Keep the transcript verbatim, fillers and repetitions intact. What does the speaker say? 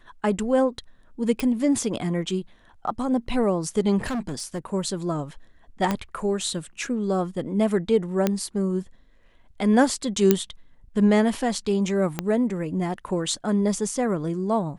I dwelt with a convincing energy upon the perils that encompass the course of love, that course of true love that never did run smooth, and thus deduced the manifest danger of rendering that course unnecessarily long.